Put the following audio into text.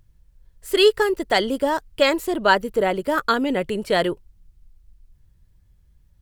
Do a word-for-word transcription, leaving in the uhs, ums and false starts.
శ్రీకాంత్ తల్లిగా, కేన్సర్ బాధితురాలిగా ఆమె నటించారు.